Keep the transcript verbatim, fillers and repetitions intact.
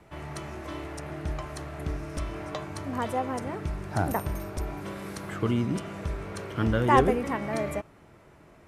ভাজা ভাজা হ্যাঁ দাও ছড়িয়ে দিই ঠান্ডা হয়ে যাবে তাড়াতাড়ি ঠান্ডা হয়ে যাবে